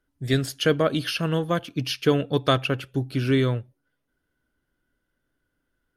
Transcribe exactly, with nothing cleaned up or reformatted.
Więc trzeba ich szanować i czcią otaczać, póki żyją.